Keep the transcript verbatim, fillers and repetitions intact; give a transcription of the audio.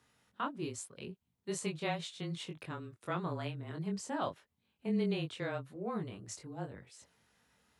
Obviously, the suggestion should come from a layman himself, in the nature of warnings to others.